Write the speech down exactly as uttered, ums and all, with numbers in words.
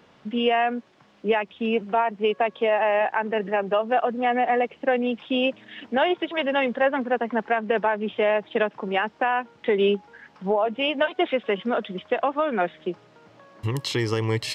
B M, jak i bardziej takie undergroundowe odmiany elektroniki. No i jesteśmy jedyną imprezą, która tak naprawdę bawi się w środku miasta, czyli w Łodzi. No i też jesteśmy oczywiście o wolności. Hmm, czyli zajmujecie się